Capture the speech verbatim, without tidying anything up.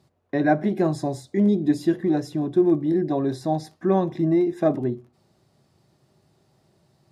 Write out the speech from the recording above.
Elle applique un sens unique de circulation automobile dans le sens plan incliné Fabry.